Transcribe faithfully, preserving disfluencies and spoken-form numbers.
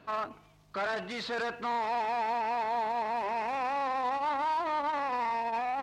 करज जी सिर तो